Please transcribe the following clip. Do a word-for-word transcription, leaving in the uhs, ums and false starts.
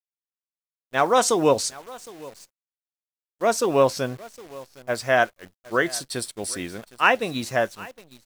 Now, Russell Wilson. Now, Russell Wilson. Russell Wilson, Russell Wilson has had a great statistical great season. Statistical I think he's had some